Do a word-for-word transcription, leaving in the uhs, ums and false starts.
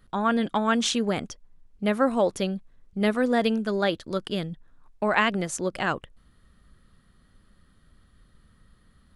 On and on she went, never halting, never letting the light look in, or Agnes look out.